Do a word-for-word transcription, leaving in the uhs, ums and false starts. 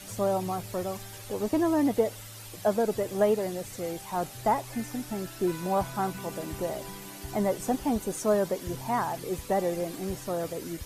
soil more fertile. But we're going to learn a bit, a little bit later in this series how that can sometimes be more harmful than good, and that sometimes the soil that you have is better than any soil that you